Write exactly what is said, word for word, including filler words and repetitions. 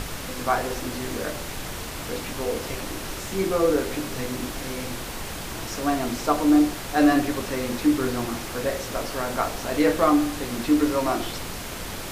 divide this into where there's people taking placebo, there's people taking a selenium supplement, and then people taking two Brazil nuts per day. So that's where I've got this idea from, taking two Brazil nuts